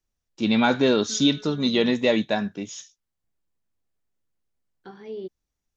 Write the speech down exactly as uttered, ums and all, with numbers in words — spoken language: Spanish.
Tiene más de doscientos Mm, millones de habitantes. ay,